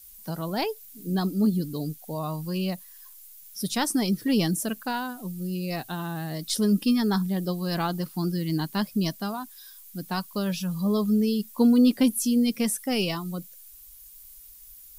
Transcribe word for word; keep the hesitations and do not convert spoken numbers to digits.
то ролей, на мою думку, ви сучасна інфлюєнсерка, ви е, членкиня наглядової ради фонду Ріната Ахметова, ви також головний комунікаційник ес ка ем. От